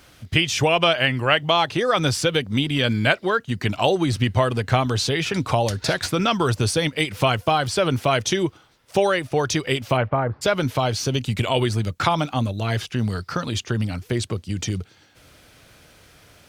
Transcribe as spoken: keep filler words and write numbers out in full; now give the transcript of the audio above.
Pete Schwaba and Greg Bach here on the Civic Media Network. You can always be part of the conversation. Call or text. The number is the same, eight five five, seven five two, four eight four two, eight five five, seven five Civic. You can always leave a comment on the live stream. We're currently streaming on Facebook, YouTube,